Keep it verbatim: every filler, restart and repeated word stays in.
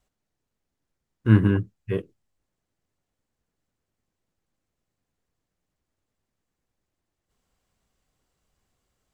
Mhm, sì.